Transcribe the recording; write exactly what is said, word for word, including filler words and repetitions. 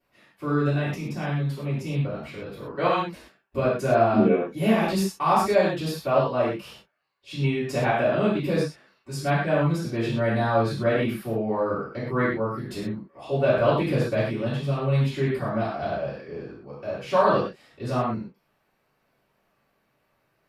for the nineteenth time in twenty eighteen, but I'm sure that's where we're going. But uh, yeah. yeah, just Asuka just felt like she needed to have that moment because the SmackDown Women's Division right now is ready for a great worker to hold that belt because Becky Lynch is on a winning streak, Carmella, uh, uh, Charlotte is on